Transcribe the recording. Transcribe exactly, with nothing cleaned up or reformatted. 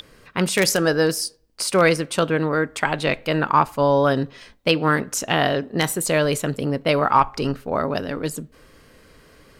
I'm sure some of those stories of children were tragic and awful, and they weren't uh, necessarily something that they were opting for, whether it was